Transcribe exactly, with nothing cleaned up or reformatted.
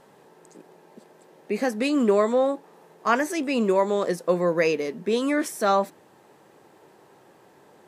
Because being normal, honestly, being normal is overrated. Being yourself